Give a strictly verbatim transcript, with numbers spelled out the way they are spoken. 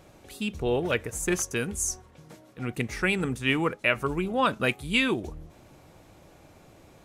people, like assistants, and we can train them to do whatever we want, like you.